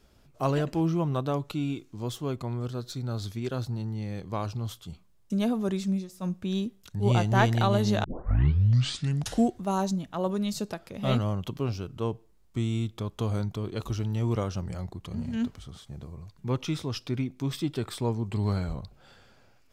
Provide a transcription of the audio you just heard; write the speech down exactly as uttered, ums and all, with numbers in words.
Ale ja používam nadávky vo svojej konverzácii na zvýraznenie vážnosti. Nehovoríš mi, že som pí, ku nie, a tak, nie, nie, ale nie, nie. že myslím ku vážne, alebo niečo také, hej? Áno, áno, to poviem, že do pí, toto, hento, akože neurážam Janku, to nie, mm-hmm. to by som si nedovolil. Bod číslo štyri, pustíte k slovu druhého.